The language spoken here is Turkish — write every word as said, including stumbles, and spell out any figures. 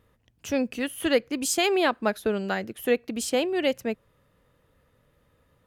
Çünkü sürekli bir şey mi yapmak zorundaydık? Sürekli bir şey mi üretmek